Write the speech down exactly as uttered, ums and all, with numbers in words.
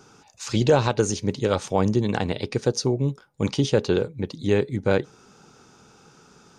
Frida hatte sich mit ihrer Freundin in eine Ecke verzogen und kicherte mit ihr über